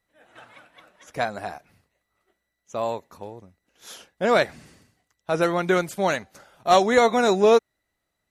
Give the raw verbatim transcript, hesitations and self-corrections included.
It's Cat in the Hat. It's all cold. Anyway, how's everyone doing this morning? Uh, we are going to look